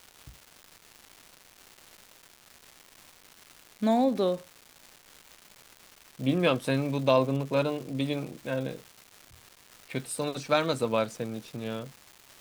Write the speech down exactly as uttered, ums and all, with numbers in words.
Ne oldu? Bilmiyorum, senin bu dalgınlıkların bir gün yani kötü sonuç vermese bari senin için ya.